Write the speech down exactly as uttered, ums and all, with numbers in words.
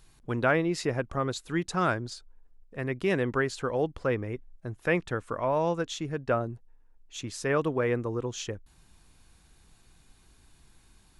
When Dionysia had promised three times, and again embraced her old playmate and thanked her for all that she had done, she sailed away in the little ship.